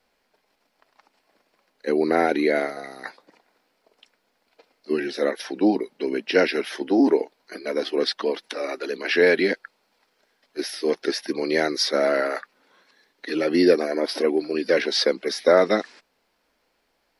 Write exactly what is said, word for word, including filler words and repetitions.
è un'area dove ci sarà il futuro, dove già c'è il futuro, è nata sulla scorta delle macerie. Questo a testimonianza che la vita nella nostra comunità c'è sempre stata.